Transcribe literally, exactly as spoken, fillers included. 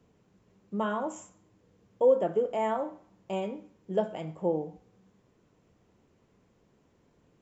Miles O W L and Love and Co